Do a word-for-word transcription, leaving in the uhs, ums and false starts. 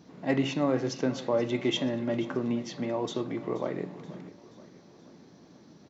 Additional assistance for education and medical needs may also be provided